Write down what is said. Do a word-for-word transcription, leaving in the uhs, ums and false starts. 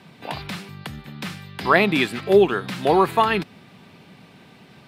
Brandy is an older, more refined